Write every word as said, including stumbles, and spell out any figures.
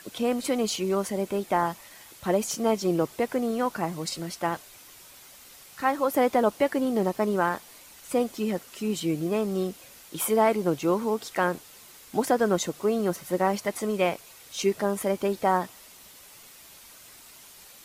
刑務所に収容されていたパレスチナ人ろっぴゃくにんを解放しました。解放されたろっぴゃくにんの中には、せんきゅうひゃくきゅうじゅうにねんにイスラエルの情報機関、モサドの職員を殺害した罪で収監されていた